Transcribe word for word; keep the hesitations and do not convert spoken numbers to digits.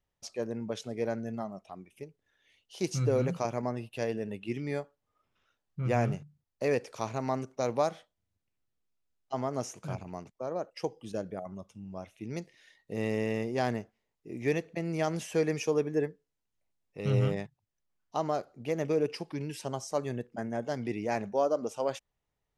askerlerin başına gelenlerini anlatan bir film. Hiç Hı de öyle hı. kahramanlık hikayelerine girmiyor. Hı hı. Yani evet kahramanlıklar var ama nasıl Evet. kahramanlıklar var? Çok güzel bir anlatımı var filmin. Ee, yani e, yönetmenini yanlış söylemiş olabilirim. Hı hı. Ee, ama gene böyle çok ünlü sanatsal yönetmenlerden biri. Yani bu adam da savaş